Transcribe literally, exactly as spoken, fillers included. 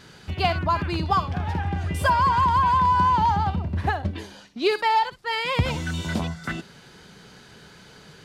get what we want. So you better think